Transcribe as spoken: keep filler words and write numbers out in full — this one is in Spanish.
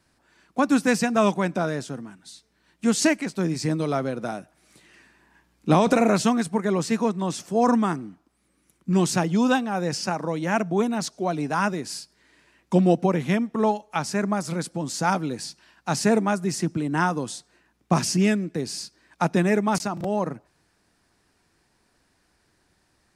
¿Cuántos de ustedes se han dado cuenta de eso, hermanos? Yo sé que estoy diciendo la verdad. La otra razón es porque los hijos nos forman, nos ayudan a desarrollar buenas cualidades, como por ejemplo a ser más responsables, a ser más disciplinados, pacientes, a tener más amor.